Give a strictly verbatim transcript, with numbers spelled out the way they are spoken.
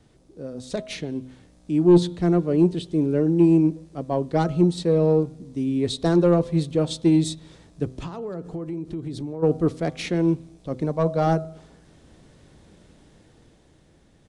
uh, section, it was kind of an interesting learning about God himself, the standard of his justice, the power according to his moral perfection, talking about God.